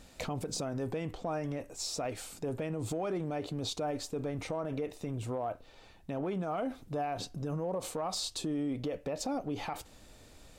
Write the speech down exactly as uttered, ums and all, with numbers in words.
comfort zone. They've been playing it safe. They've been avoiding making mistakes. They've been trying to get things right. Now, we know that in order for us to get better, we have to